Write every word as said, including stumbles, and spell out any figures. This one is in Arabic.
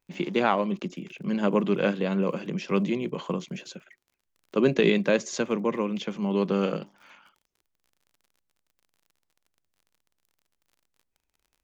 في إيديها عوامل كتير، منها برضو الأهل. يعني لو أهلي مش راضيين يبقى خلاص مش هسافر. طب أنت إيه؟ أنت عايز تسافر بره ولا أنت شايف الموضوع ده؟